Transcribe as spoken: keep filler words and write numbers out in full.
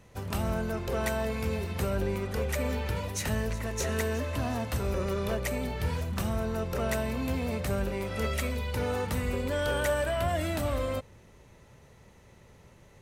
ভালো পাই গলি দেখি ছলকা ছলকা তো আঁখি ভালো পাই গলি দেখি তো বিনা